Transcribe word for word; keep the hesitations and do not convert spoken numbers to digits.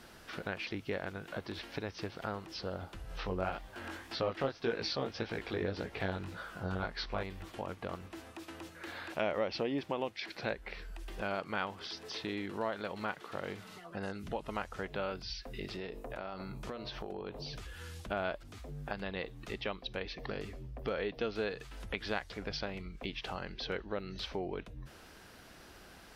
and actually get an, a definitive answer for that. So I've tried to do it as scientifically as I can and explain what I've done. Uh, right, so I used my Logitech uh, mouse to write a little macro, and then what the macro does is it um, runs forwards uh, and then it, it jumps basically, but it does it exactly the same each time, so it runs forward